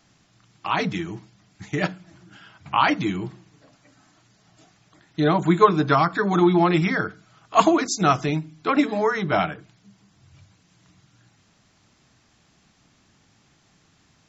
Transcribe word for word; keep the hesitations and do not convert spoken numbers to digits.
I do. Yeah, I do. You know, if we go to the doctor, what do we want to hear? Oh, it's nothing. Don't even worry about it.